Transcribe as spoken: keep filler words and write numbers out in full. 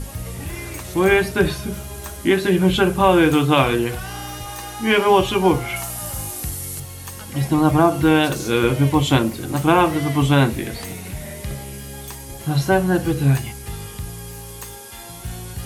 Bo jesteś... Jesteś wyczerpany totalnie. Nie wiem, o czym mówisz. Jestem naprawdę e, wypoczęty. Naprawdę wypoczęty jestem. Następne pytanie.